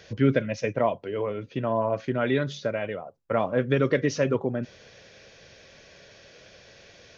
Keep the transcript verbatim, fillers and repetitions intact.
computer ne sai troppo, io fino, fino a lì non ci sarei arrivato, però eh, vedo che ti sei documentato.